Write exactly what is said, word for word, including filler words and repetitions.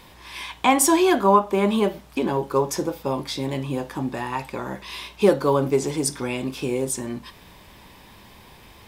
And so he'll go up there and he'll, you know, go to the function and he'll come back, or he'll go and visit his grandkids. And